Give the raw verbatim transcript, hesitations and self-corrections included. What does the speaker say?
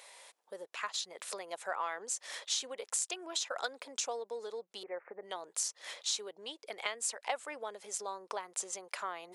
With a passionate fling of her arms, she would extinguish her uncontrollable little beater for the nonce. She would meet and answer every one of his long glances in kind,